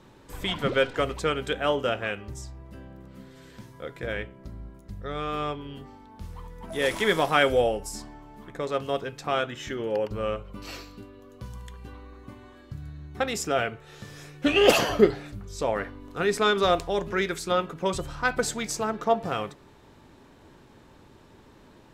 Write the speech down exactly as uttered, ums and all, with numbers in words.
feet that are gonna turn into elder hands. Okay. Um. Yeah, give me the high walls. Because I'm not entirely sure on the... Honey slime. Sorry. Honey slimes are an odd breed of slime composed of hyper-sweet slime compound.